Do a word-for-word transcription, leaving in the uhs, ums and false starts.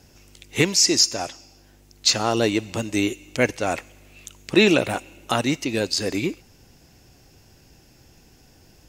హింసిస్తారు, చాలా ఇబ్బంది పెడతారు. ప్రియులరా, ఆ రీతిగా జరిగి